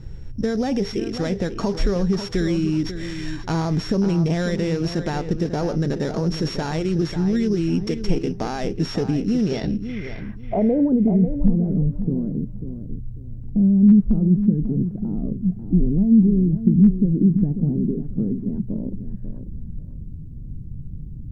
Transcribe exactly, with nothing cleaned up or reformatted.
their legacies, right? Their cultural histories, um, so many narratives about the development of their own society was really dictated by the Soviet Union. And they wanted to tell their own story. And we saw resurgence of, you know, language, the use of Uzbek language, for example.